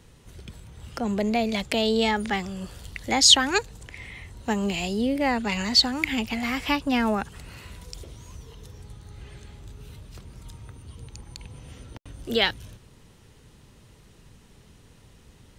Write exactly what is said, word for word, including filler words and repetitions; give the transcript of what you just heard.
Còn bên đây là cây vàng lá xoắn, vàng nghệ với vàng lá xoắn, hai cái lá khác nhau ạ. À. Dạ.